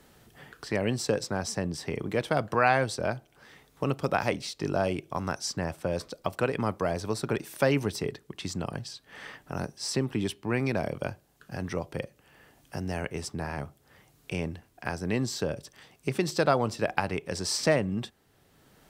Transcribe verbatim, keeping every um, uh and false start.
See our inserts and our sends here. We go to our browser. If we want to put that H delay on that snare first, I've got it in my browser. I've also got it favorited, which is nice. And I simply just bring it over and drop it. And there it is now in as an insert. If instead I wanted to add it as a send,